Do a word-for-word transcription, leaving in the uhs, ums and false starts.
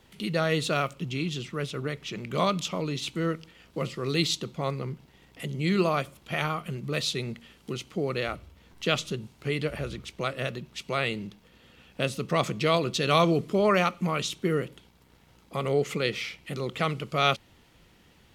Fifty days after Jesus' resurrection, God's Holy Spirit was released upon them, and new life, power and blessing was poured out, just as Peter has expl- had explained. As the prophet Joel had said, I will pour out my Spirit on all flesh, and it will come to pass